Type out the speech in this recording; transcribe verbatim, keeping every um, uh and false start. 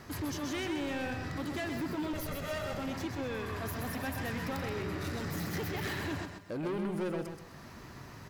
Ce qu'on changé, mais euh, en tout cas, vu comment on est sur le terrain dans l'équipe, euh, c'est le principal, c'est la victoire et je suis très fière. Le nouvel entraîneur.